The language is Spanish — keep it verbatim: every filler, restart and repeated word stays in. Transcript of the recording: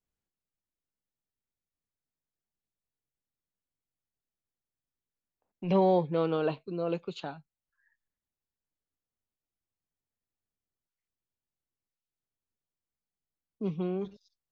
No, no, no, la, no lo he escuchado. Ujú.